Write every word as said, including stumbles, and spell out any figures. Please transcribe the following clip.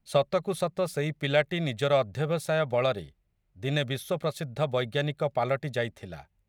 ସତକୁ ସତ ସେଇ ପିଲାଟି ନିଜର ଅଧ୍ୟବସାୟ ବଳରେ, ଦିନେ ବିଶ୍ୱପ୍ରସିଦ୍ଧ ବୈଜ୍ଞାନିକ ପାଲଟି ଯାଇଥିଲା ।